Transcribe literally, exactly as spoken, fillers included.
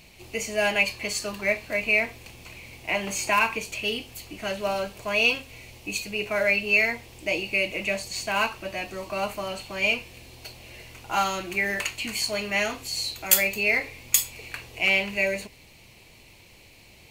This is a nice pistol grip right here. And the stock is taped because while I was playing, used to be a part right here that you could adjust the stock, but that broke off while I was playing. Um, your two sling mounts are right here. And there's